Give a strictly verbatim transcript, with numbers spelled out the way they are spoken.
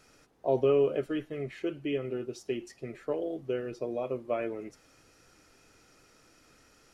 Although everything should be under the state's control, there is a lot of violence.